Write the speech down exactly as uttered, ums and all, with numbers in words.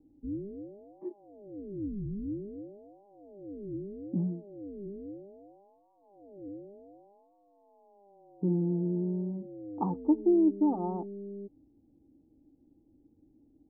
へえ、あ、私、じゃあ、